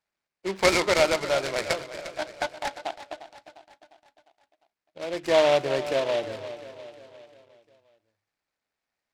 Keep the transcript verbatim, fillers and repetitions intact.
तू फलों का राजा बता दे भाई साहब। अरे क्या बात है भाई, क्या बात है।